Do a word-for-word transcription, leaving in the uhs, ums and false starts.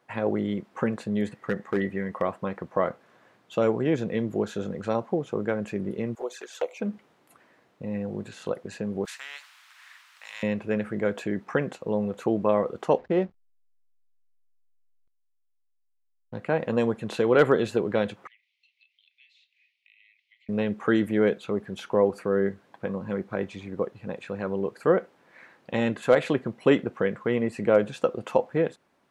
how we print and use the print preview in CraftMaker Pro. So we'll use an invoice as an example. So we'll go into the invoices section and we'll just select this invoice here. And then if we go to print along the toolbar at the top here, okay, and then we can see whatever it is that we're going to print and then preview it, so we can scroll through. Depending on how many pages you've got, you can actually have a look through it. And to actually complete the print, we need to go just up the top here,